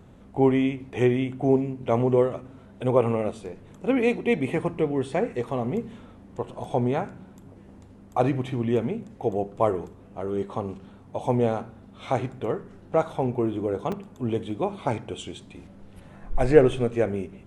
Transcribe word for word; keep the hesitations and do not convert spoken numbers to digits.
কৰি ঢেৰী কোন দামোদৰ এনেকুৱা ধৰণৰ আছে তথাপি এই গোটেই বিশেষত্ববোৰ চাই এখন আমি অসমীয়া আদিপুথি বুলি আমি ক'ব পাৰোঁ আৰু এইখন অসমীয়া সাহিত্যৰ প্ৰাক শংকৰী যুগৰ এখন উল্লেখযোগ্য সাহিত্য সৃষ্টি আজিৰ আলোচনাতে আমি